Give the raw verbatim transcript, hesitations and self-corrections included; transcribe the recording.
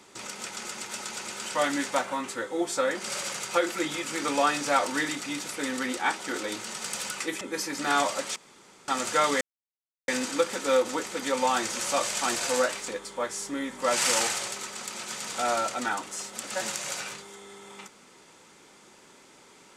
try and move back onto it. Also, hopefully you drew the lines out really beautifully and really accurately. If this is now a kind of go in and look at the width of your lines and start to try and correct it by smooth, gradual uh, amounts. Okay.